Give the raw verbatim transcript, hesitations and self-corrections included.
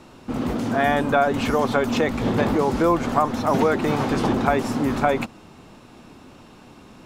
And uh, you should also check that your bilge pumps are working just in case you take